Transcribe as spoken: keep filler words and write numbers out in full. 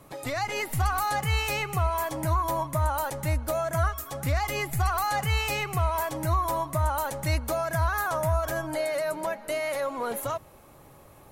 तेरी सारी मानू बात गोरा, तेरी सारी मानू बात गोरा, और नेम टेम सब